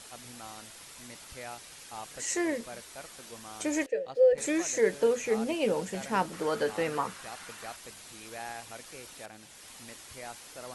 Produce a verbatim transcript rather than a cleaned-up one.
是，就是整个知识都是内容是差不多的，对吗？